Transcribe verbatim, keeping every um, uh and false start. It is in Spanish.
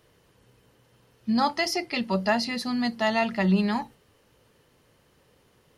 Nótese que el potasio es un metal alcalino.